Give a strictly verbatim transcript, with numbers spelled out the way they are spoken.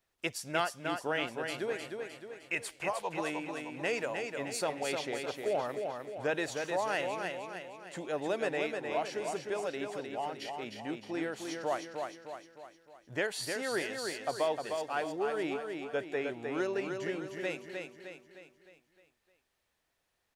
It's not, it's not Ukraine, Ukraine that's doing it. Doing it. Doing it. It's probably, it's probably NATO, NATO in some way, in some shape, way, or form, form that is that trying, trying to eliminate, eliminate Russia's, Russia's ability, ability to launch, launch a nuclear, nuclear strike. strike. They're serious, They're serious about, about this. this. I worry, I worry that they, that they really, really do think, think